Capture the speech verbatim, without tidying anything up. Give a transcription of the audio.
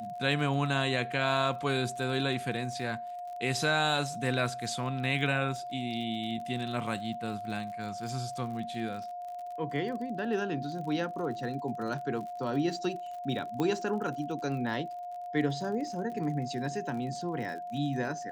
tráeme una y acá pues te doy la diferencia. Esas de las que son negras y tienen las rayitas blancas, esas están muy chidas. Ok, ok, dale, dale, entonces voy a aprovechar en comprarlas, pero todavía estoy... Mira, voy a estar un ratito acá en Nike, pero ¿sabes? Ahora que me mencionaste también sobre Adidas,